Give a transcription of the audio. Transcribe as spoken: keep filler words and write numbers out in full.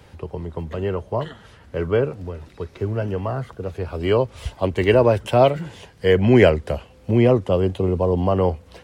con mi compañero Juan, el ver, bueno, pues que un año más, gracias a Dios, Antequera va a estar eh, muy alta, muy alta dentro del balonmano